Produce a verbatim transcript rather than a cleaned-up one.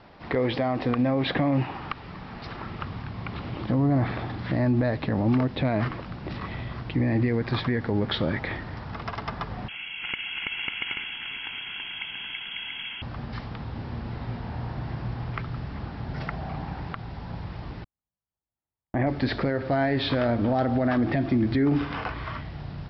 goes down to the nose cone. And we're going to fan back here one more time, give you an idea what this vehicle looks like. I hope this clarifies uh, a lot of what I'm attempting to do.